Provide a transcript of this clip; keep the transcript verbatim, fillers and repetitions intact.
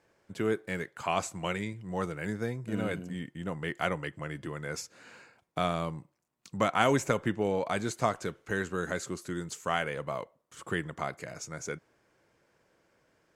into it, and it costs money more than anything. You know, mm. it, you, you don't make, I don't make money doing this. Um, but I always tell people, I just talked to Perrysburg High School students Friday about creating a podcast. And I said,